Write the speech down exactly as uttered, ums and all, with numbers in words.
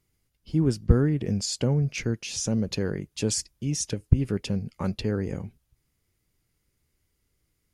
He was buried in Stone Church Cemetery just east of Beaverton, Ontario.